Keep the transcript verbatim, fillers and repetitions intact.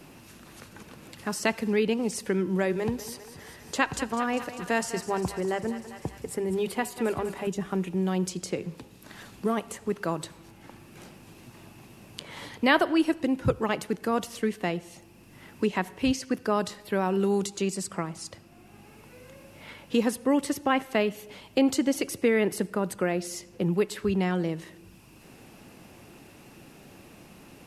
Our second reading is from Romans, chapter five, verses one to eleven. It's in the New Testament on page one hundred ninety-two. Right with God. Now that we have been put right with God through faith, we have peace with God through our Lord Jesus Christ. He has brought us by faith into this experience of God's grace in which we now live.